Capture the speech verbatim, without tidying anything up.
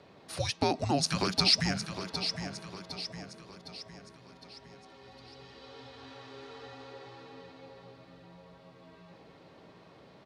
Furchtbar unausgereiftes Spiel. Gereiftes Spiel. Gereiftes Spiel. Gereiftes Spiel. Gereiftes Spiel.